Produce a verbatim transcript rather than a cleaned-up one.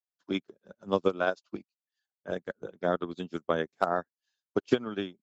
week, another last week. Uh, Garda was injured by a car. But generally,